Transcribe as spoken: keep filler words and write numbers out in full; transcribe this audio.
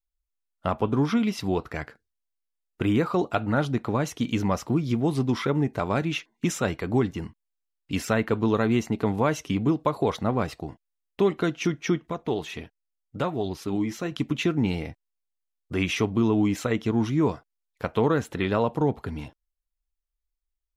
А подружились вот как. Приехал однажды к Ваське из Москвы его задушевный товарищ Исайка Гольдин. Исайка был ровесником Васьки и был похож на Ваську, только чуть-чуть потолще, да волосы у Исайки почернее. Да еще было у Исайки ружье, которое стреляло пробками.